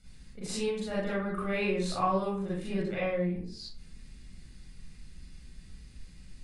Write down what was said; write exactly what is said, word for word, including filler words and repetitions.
It seemed that there were graves all over the field of Ares.